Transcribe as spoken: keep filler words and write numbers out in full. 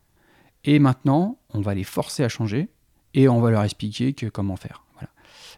Et maintenant, on va les forcer à changer et on va leur expliquer que, comment faire. Voilà.